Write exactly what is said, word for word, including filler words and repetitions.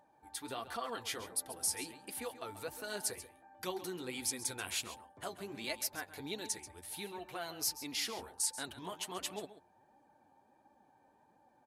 With our car insurance policy if you're over thirty. Golden Leaves International, helping the expat community with funeral plans, insurance, and much, much more.